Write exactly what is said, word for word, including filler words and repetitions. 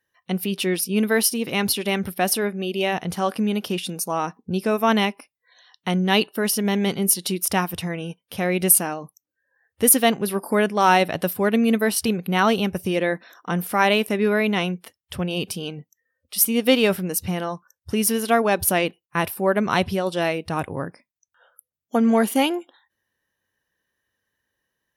and features University of Amsterdam Professor of Media and Telecommunications Law Nico van Eck and Knight First Amendment Institute staff attorney Carrie DeSalle. This event was recorded live at the Fordham University McNally Amphitheater on Friday, February ninth, twenty eighteen. To see the video from this panel, please visit our website at fordham I P L J dot org. One more thing.